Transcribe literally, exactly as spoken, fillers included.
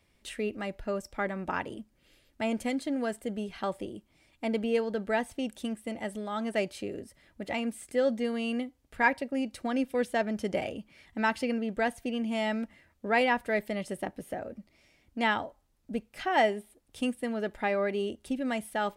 treat my postpartum body. My intention was to be healthy and to be able to breastfeed Kingston as long as I choose, which I am still doing practically twenty-four seven today. I'm actually going to be breastfeeding him right after I finish this episode. Now, because Kingston was a priority, keeping myself